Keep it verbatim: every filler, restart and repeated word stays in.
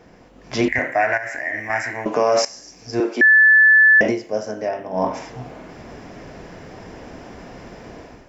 Jacob Ballas and Massimo Suzuki. This person that I know of.